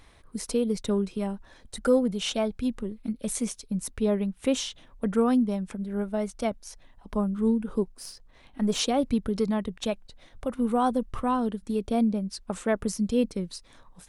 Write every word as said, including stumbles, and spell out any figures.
whose tale is told here, to go with the Shell people and assist in spearing fish or drawing them from the river's depths upon rude hooks. And the Shell people did not object, but were rather proud of the attendance of representatives of